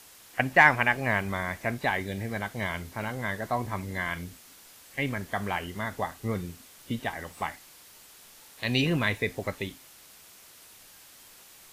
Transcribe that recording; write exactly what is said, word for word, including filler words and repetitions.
ฉันจ้างพนักงานมาฉันจ่ายเงินให้พนักงานพนักงานก็ต้องทำงานให้มันกำไรมากกว่าเงินที่จ่ายลงไปอันนี้คือ mindset ปกติ